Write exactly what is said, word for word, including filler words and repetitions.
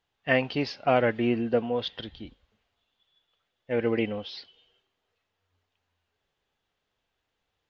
Yankees are a deal the most tricky. Everybody knows.